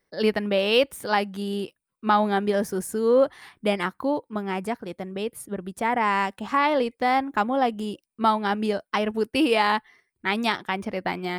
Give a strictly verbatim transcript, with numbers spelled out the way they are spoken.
Leighton Bates lagi mau ngambil susu dan aku mengajak Leighton Bates berbicara. Kayak, "Hai Leighton, kamu lagi mau ngambil air putih ya?" Nanya kan ceritanya.